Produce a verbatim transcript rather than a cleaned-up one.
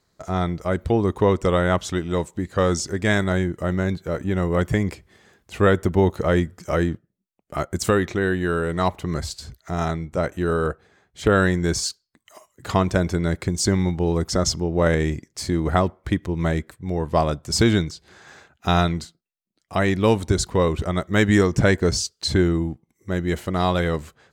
And I pulled a quote that I absolutely love because, again, I, I meant, uh, you know, I think throughout the book, I, I, uh, it's very clear you're an optimist and that you're sharing this content in a consumable, accessible way to help people make more valid decisions. And I love this quote, and maybe it'll take us to maybe a finale of